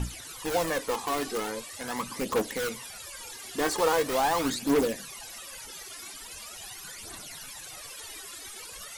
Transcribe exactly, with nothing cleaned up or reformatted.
format the hard drive, and I'm gonna click OK. That's what I do. I always do that.